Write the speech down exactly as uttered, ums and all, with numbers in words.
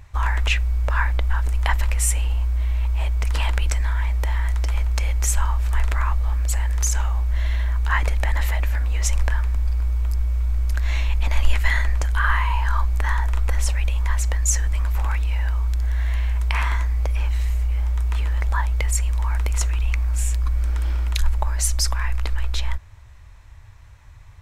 large part of the efficacy. It can't be denied that it did solve my problems, and so I did benefit from using them. In any event, I hope that this reading has been soothing for you, and if you would like to see more of these readings, of course subscribe to my channel.